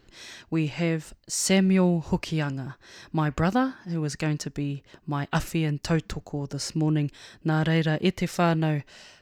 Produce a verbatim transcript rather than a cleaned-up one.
We have Samuel Hokianga, my brother, who is going to be my awhi and tautoko this morning. Nā reira, e te whānau,